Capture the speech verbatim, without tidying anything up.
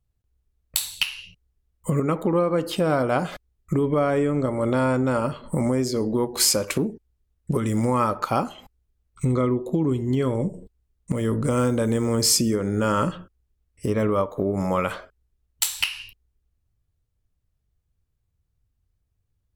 Olunaku lw'abakyala lubaayo nga munaana omwezi ogwokusatu buli mwaka nga lukulu nnyo mu Uganda ne mu nsi yonna era lwa kuwummula.